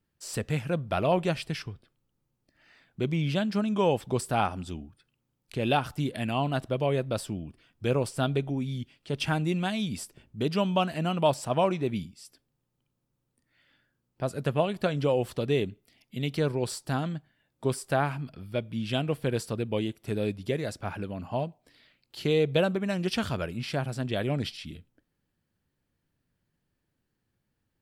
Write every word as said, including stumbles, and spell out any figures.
سپهر بلا گشته شد. به بیژن چون این گفت گستهم زود، که لختی انانت بباید بسود. به رستم بگویی که چندین مایست، به جنبان انان با سواری دویست. پس اتفاقی که تا اینجا افتاده اینه که رستم گستهم و بیژن رو فرستاده با یک تعداد دیگری از پهلوان‌ها که برن ببینن اینجا چه خبره، این شهر اصلا جریانش چیه.